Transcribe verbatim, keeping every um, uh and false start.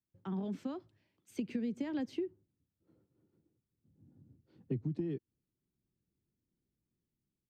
un renfort sécuritaire là-dessus? Écoutez,